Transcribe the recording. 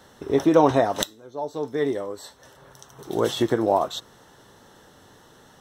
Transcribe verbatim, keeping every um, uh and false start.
if you don't have them. There's also videos which you can watch.